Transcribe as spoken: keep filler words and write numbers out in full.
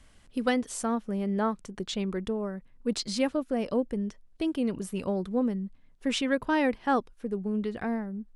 He went softly and knocked at the chamber door, which Giroflée opened, thinking it was the old woman, for she required help for the wounded arm.